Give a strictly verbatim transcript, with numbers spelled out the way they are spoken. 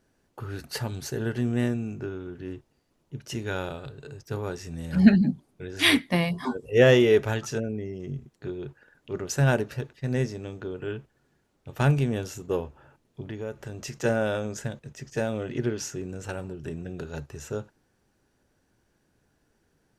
그 참 샐러리맨들이 입지가 좁아지네요. 그래서 네. 에이아이의 발전이 그 으로 생활이 편- 편해지는 거를 반기면서도 우리 같은 직장 생- 직장을 잃을 수 있는 사람들도 있는 것 같아서